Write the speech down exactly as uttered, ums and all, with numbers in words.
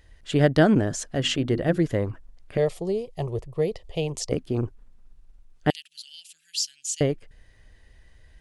She had done this, as she did everything, carefully and with great painstaking, and it was all for her son's sake.